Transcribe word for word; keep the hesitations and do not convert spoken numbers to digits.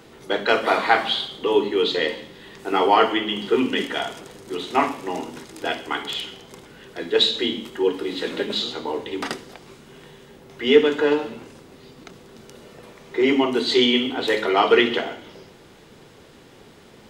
Becker, perhaps, though he was a, an award-winning filmmaker, he was not known that much. I'll just speak two or three sentences about him. P A Becker came on the scene as a collaborator